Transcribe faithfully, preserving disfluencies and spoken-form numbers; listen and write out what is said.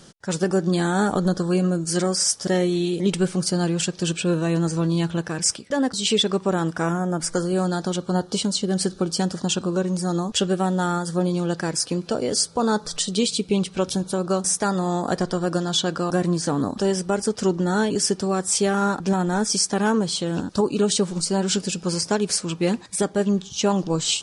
Każdego dnia odnotowujemy wzrost tej liczby funkcjonariuszy, którzy przebywają na zwolnieniach lekarskich. Dane z dzisiejszego poranka wskazują na to, że ponad tysiąc siedemset policjantów naszego garnizonu przebywa na zwolnieniu lekarskim. To jest ponad trzydzieści pięć procent całego stanu etatowego naszego garnizonu. To jest bardzo trudna sytuacja dla nas i staramy się tą ilością funkcjonariuszy, którzy pozostali w służbie, zapewnić ciągłość